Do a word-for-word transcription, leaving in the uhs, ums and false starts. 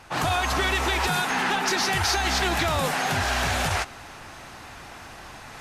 Oh, it's beautifully done. That's a sensational goal.